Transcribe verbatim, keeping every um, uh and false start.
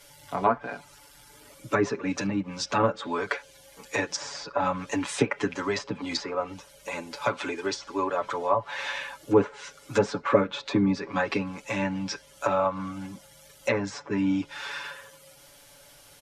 I like that. Basically, Dunedin's done its work. It's um, infected the rest of New Zealand, and hopefully the rest of the world after a while, with this approach to music making. And um, as the